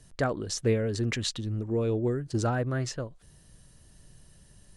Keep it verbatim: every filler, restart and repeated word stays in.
Doubtless they are as interested in the royal words as I myself.